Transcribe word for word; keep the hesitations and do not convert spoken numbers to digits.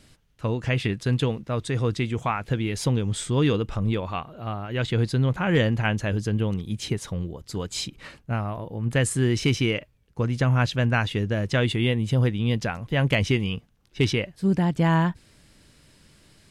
头开始尊重，到最后这句话特别送给我们所有的朋友哈，啊、呃，要学会尊重他人，他人才会尊重你，一切从我做起。那我们再次谢谢国立彰化师范大学的教育学院林千惠林院长，非常感谢您，谢谢，祝大家